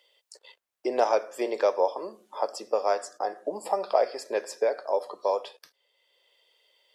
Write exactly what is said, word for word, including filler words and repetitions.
Innerhalb weniger Wochen hat sie bereits ein umfangreiches Netzwerk aufgebaut.